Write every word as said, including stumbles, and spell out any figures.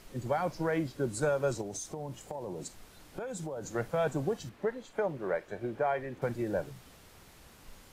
into outraged observers or staunch followers. Those words refer to which British film director who died in twenty eleven?